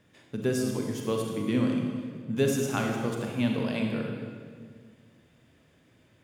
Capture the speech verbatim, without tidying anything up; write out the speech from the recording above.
that this is what you're supposed to be doing. This is how you're supposed to handle anger.